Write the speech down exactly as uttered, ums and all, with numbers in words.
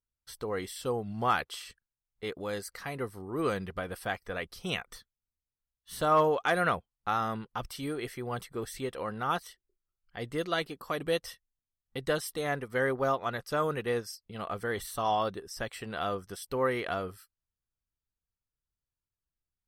story so much, it was kind of ruined by the fact that I can't. So, I don't know. Um, up to you if you want to go see it or not. I did like it quite a bit. It does stand very well on its own. It is, you know, a very solid section of the story of